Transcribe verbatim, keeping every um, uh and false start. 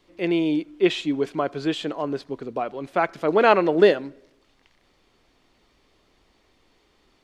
any issue with my position on this book of the Bible. In fact, if I went out on a limb